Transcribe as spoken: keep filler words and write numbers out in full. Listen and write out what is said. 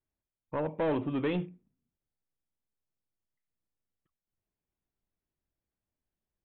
Fala, Paulo, tudo bem?